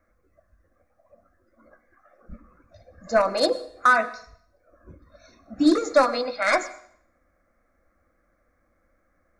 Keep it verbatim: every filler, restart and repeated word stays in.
domain R key. This domain has